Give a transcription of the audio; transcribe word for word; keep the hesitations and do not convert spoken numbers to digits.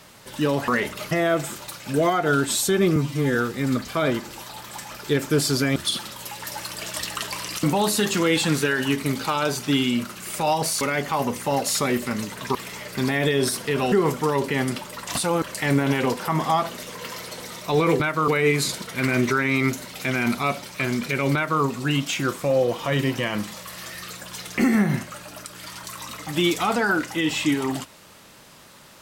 you'll have water sitting here in the pipe if this is anxious. In both situations there, you can cause the false, what I call the false siphon, and that is it'll have broken, so and then it'll come up a little never ways and then drain and then up, and it'll never reach your full height again. The other issue